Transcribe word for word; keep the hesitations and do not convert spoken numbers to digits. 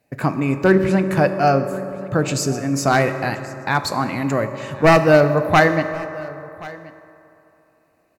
the company thirty percent cut of purchases inside apps on Android. Well, the requirement